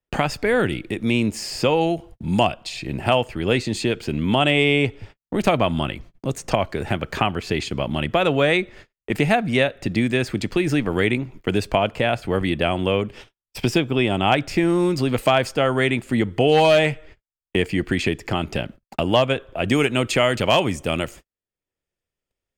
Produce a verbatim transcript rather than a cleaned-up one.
prosperity. It means so much in health, relationships, and money. We're going to talk about money. Let's talk, have a conversation about money. By the way, if you have yet to do this, would you please leave a rating for this podcast wherever you download, specifically on iTunes. Leave a five-star rating for your boy if you appreciate the content. I love it. I do it at no charge. I've always done it.